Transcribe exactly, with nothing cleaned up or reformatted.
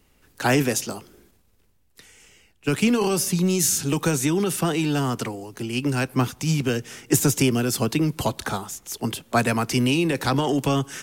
Kai Wessler. Gioachino Rossinis L'occasione fa il ladro, Gelegenheit macht Diebe, ist das Thema des heutigen Podcasts. Und bei der Matinee in der Kammeroper